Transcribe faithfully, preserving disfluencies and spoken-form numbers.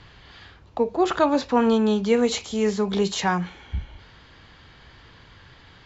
кукушка в исполнении девочки из углича